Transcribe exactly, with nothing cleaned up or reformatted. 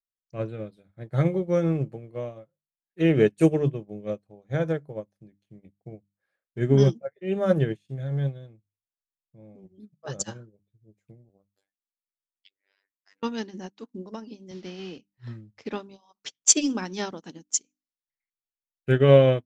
맞아, 맞아. 그러니까 한국은 뭔가 일 외적으로도 뭔가 더 해야 될 것 같은 느낌이 있고 외국은 음. 딱 일만 열심히 하면은 어 음 성과를 안 맞아. 내는 것 같아서 좋은 것 같아. 그러면은 나 또 궁금한 게 있는데 음. 그러면 피칭 많이 하러 다녔지? 제가